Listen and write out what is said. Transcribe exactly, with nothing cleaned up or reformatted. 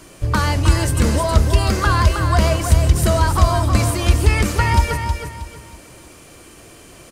I'm used to walking my ways, so I always seek his face.